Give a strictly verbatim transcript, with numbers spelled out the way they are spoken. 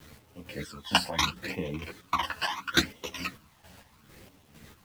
Okay, so it's just like a pin.